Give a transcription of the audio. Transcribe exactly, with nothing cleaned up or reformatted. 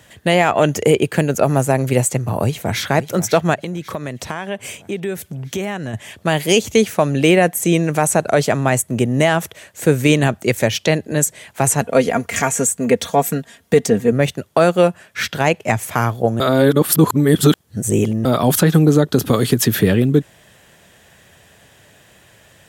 Naja, und äh, ihr könnt uns auch mal sagen, wie das denn bei euch war. Schreibt uns doch mal in die Kommentare. Ihr dürft gerne mal richtig vom Leder ziehen. Was hat euch am meisten genervt? Für wen habt ihr Verständnis? Was hat euch am krassesten getroffen? Bitte, wir möchten eure Streikerfahrungen. Äh, Seelen. Äh, Aufzeichnung gesagt, dass bei euch jetzt die Ferien beginnen.